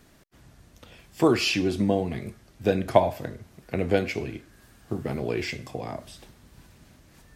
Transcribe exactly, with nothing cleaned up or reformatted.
First she was moaning, then coughing, and eventually her ventilation collapsed.